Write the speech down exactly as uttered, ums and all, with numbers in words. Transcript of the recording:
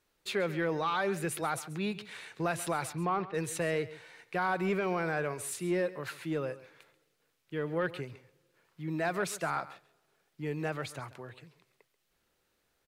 of your lives this last week, less last month, and say, God, even when I don't see it or feel it, you're working. You never stop. You never stop working.